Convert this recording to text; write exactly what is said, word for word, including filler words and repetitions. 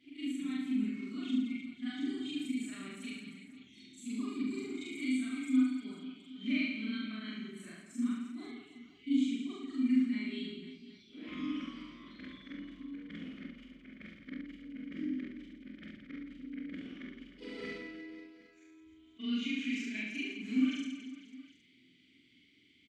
Консервативные художники должны учиться рисовать технику. Сегодня будем учиться рисовать смартфоны. Для этого нам понадобится смартфон и щепотка вдохновения. Получившуюся картинку вы можете